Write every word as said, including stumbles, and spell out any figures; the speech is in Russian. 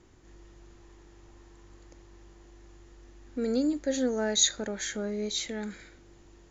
мне не пожелаешь хорошего вечера